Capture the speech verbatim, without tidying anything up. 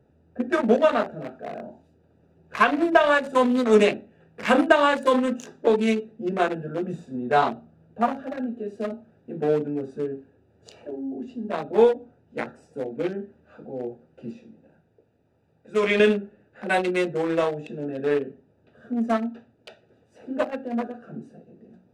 그때 뭐가 나타날까요? 감당할 수 없는 은혜, 감당할 수 없는 축복이 임하는 줄로 믿습니다. 바로 하나님께서 이 모든 것을 채우신다고 약속을 하고 계십니다. 그래서 우리는 하나님의 놀라우신 은혜를 항상 생각할 때마다 감사해요.